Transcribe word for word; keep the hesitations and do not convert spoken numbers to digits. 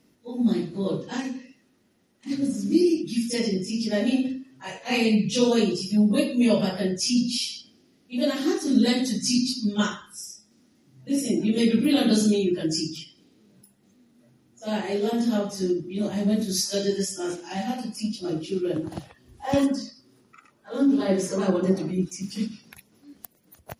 Oh my God, I I was really gifted in teaching. I mean, I, I enjoy it. If you wake me up, I can teach. Even I had to learn to teach maths. Listen, you may be brilliant doesn't mean you can teach. So I learned how to, you know, I went to study this math. I had to teach my children. And along the line, I discovered I wanted to be a teacher.